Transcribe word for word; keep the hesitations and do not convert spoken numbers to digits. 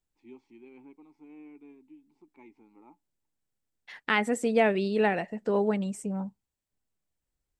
Sí o sí debes de conocer eh, Jujutsu Kaisen, ¿verdad? Ah, ese sí ya vi, la verdad, ese estuvo buenísimo.